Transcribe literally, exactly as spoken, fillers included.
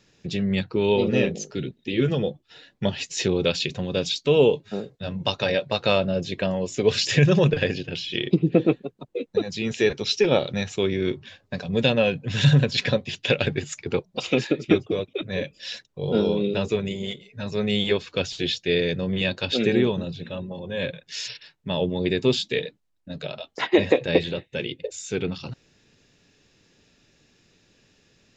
人脈をね、うん、作るっていうのも、まあ、必要だし、友達と、うん、バカやバカな時間を過ごしてるのも大事だし、ね、人生としてはね、そういうなんか無駄な無駄な時間って言ったらあれですけど、よくはね、こう、うん、謎に謎に夜更かしして飲み明かしてるような時間もね、うん、まあ思い出としてなんか、ね、大事だったりするのかな。